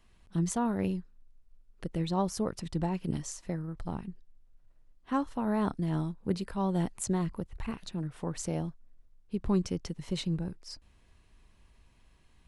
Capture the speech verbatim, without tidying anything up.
"I'm sorry, but there's all sorts of tobacconists," Farrah replied. "How far out, now, would you call that smack with the patch on her foresail?" He pointed to the fishing boats.